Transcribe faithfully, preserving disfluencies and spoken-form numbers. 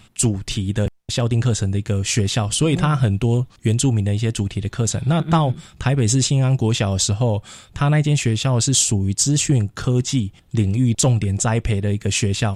主题的校定课程的一个学校，所以它很多原住民的一些主题的课程。嗯、那到台北市新安国小的时候，它那间学校是属于资讯科技领域重点栽培的一个学校，